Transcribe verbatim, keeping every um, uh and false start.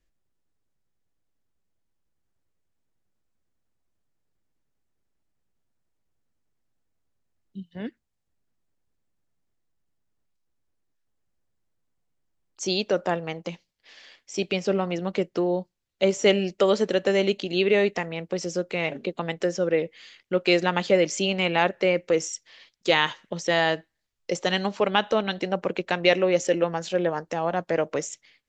Ujú. Sí, totalmente. Sí, pienso lo mismo que tú. Es el, todo se trata del equilibrio y también pues eso que, que comentas sobre lo que es la magia del cine, el arte, pues ya, o sea, están en un formato, no entiendo por qué cambiarlo y hacerlo más relevante ahora, pero pues